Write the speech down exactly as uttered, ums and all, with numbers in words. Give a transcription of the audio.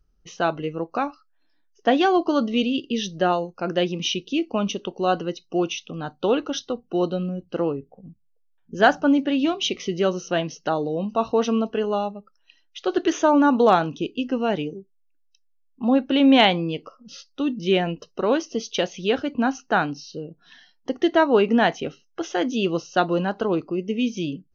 с саблей в руках, стоял около двери и ждал, когда ямщики кончат укладывать почту на только что поданную тройку. Заспанный приемщик сидел за своим столом, похожим на прилавок, что-то писал на бланке и говорил: «Мой племянник, студент, просится сейчас ехать на станцию. Так ты того, Игнатьев, посади его с собой на тройку и довези.